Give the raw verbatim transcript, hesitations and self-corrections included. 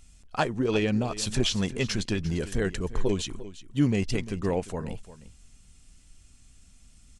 I really am not sufficiently interested in the affair to oppose you. You may take the girl for me.